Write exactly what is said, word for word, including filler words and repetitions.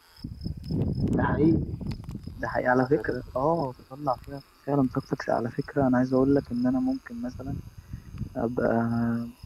ده حقيقي. ده حقيقي على فكرة، اه بطلع فيها فعلا طاقتك. على فكرة انا عايز اقول لك ان انا ممكن مثلا ابقى